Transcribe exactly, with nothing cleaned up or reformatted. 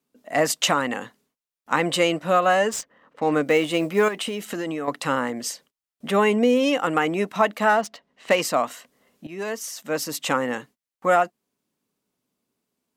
as China. I'm Jane Perlez, former Beijing bureau chief for The New York Times. Join me on my new podcast, Face Off, U S versus China, where I'll